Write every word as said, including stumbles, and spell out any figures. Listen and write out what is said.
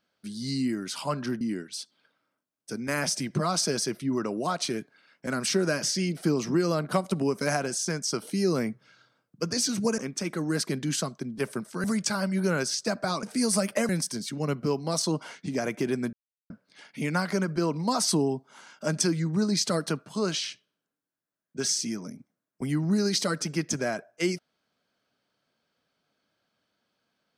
years, hundred years. It's a nasty process if you were to watch it. And I'm sure that seed feels real uncomfortable if it had a sense of feeling. But this is what it, and take a risk and do something different. For every time you're going to step out, it feels like every instance you want to build muscle, you got to get in the gym. You're not going to build muscle until you really start to push the ceiling. When you really start to get to that eighth